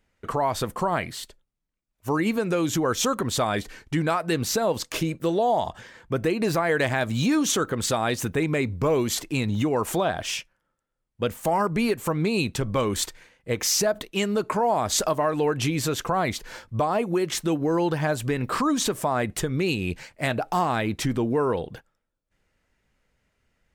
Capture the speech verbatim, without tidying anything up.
the cross of Christ. For even those who are circumcised do not themselves keep the law, but they desire to have you circumcised, that they may boast in your flesh. But far be it from me to boast, except in the cross of our Lord Jesus Christ, by which the world has been crucified to me, and I to the world.